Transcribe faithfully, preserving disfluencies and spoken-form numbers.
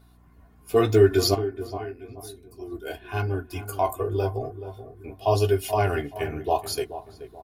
Further design environments include a hammer decocker level and positive firing pin block signal.